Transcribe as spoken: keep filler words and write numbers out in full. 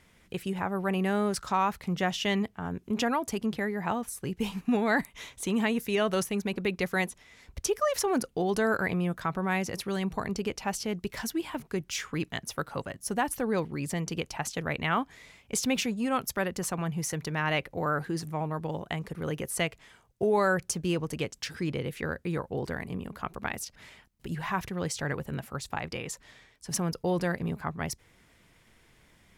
If you have a runny nose, cough, congestion, um, in general, taking care of your health, sleeping more, seeing how you feel, those things make a big difference. Particularly if someone's older or immunocompromised, it's really important to get tested because we have good treatments for COVID. So that's the real reason to get tested right now, is to make sure you don't spread it to someone who's symptomatic or who's vulnerable and could really get sick, or to be able to get treated if you're you're older and immunocompromised. But you have to really start it within the first five days. So if someone's older, immunocompromised,